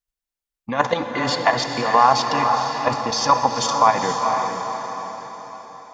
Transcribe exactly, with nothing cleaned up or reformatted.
Nothing is as elastic as the silk of a spider.